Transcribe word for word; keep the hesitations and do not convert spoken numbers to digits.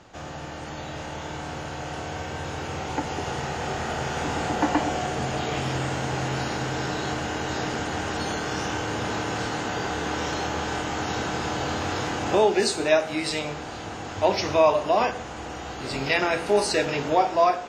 All this without using ultraviolet light, using Nano four seventy white light